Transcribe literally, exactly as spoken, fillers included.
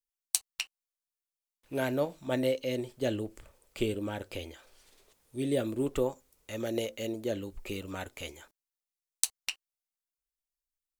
Ng'ano mane en jalup ker mar Kenya? William Ruto ema ne en jalup ker mar Kenya.